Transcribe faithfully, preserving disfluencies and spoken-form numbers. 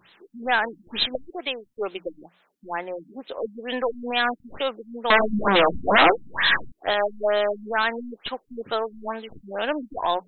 Yani kişileri de değişiyor bir de. Yani hiç öbüründe olmayan kişi öbüründe olmuyor falan. Ee, yani çok keyif alacağını düşünüyorum. Altı